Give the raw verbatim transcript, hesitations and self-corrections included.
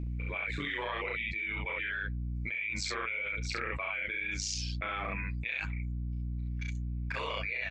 like who you are, what you do, what your main sort of sort of vibe is. Um, yeah. Cool. Yeah.